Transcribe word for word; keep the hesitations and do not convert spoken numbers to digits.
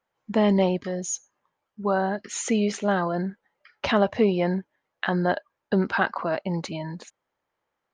Their neighbours were Siuslauan, Kalapuyan and the Umpqua Indians.